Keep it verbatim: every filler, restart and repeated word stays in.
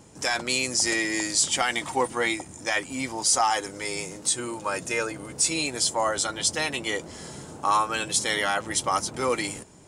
What that means is trying to incorporate that evil side of me into my daily routine as far as understanding it um, and understanding I have responsibility.